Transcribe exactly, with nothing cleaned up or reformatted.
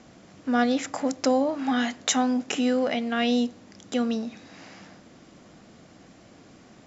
Maili Kofta Makchang Gui and Naengmyeon